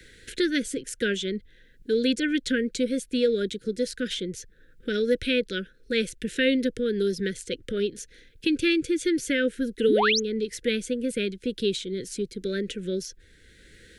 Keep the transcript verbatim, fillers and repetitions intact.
After this excursion, the leader returned to his theological discussions, while the pedlar, less profound upon those mystic points, contented himself with groaning and expressing his edification at suitable intervals.